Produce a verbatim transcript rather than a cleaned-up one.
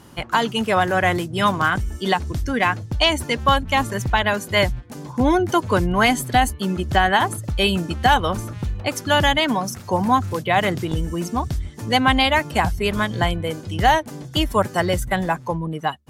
alguien que valora el idioma y la cultura, este podcast es para usted. Junto con nuestras invitadas e invitados, exploraremos cómo apoyar el bilingüismo de manera que afirman la identidad y fortalezcan la comunidad.